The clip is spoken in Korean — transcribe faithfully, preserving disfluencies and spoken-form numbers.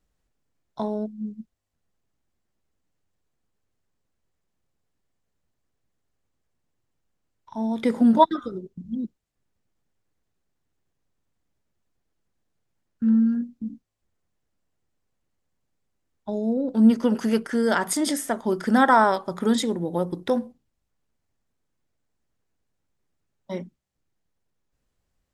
어, 어, 되게 공부하는 거 같네. 음. 어, 언니 그럼 그게 그 아침 식사 거의 그 나라가 그런 식으로 먹어요, 보통? 네.